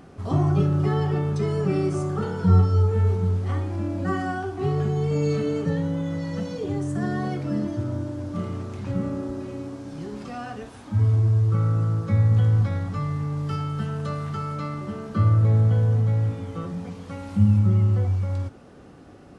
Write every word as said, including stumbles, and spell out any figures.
All you gotta do is call, and I'll be there. Yes, I will. You got a friend.